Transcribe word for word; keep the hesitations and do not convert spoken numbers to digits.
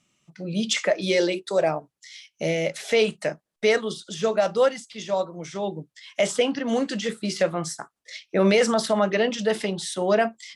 política e eleitoral é, feita pelos jogadores que jogam o jogo, é sempre muito difícil avançar. Eu mesma sou uma grande defensora